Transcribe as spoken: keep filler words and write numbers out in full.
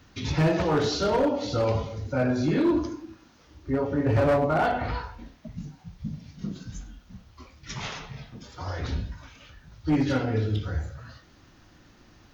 ten or so, so if that is you, feel free to head on back. All right. Please join me as we pray.